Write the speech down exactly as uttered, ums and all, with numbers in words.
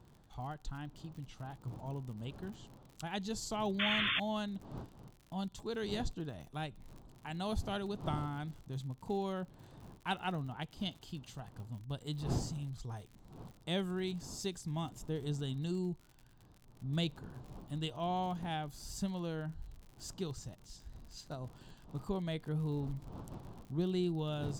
hard time keeping track of all of the makers. Like, I just saw one on on Twitter yesterday. Like, I know it started with Thon. There's McClure. I, I don't know. I can't keep track of them, but it just seems like every six months there is a new maker, and they all have similar skill sets. So McClure Maker, who really was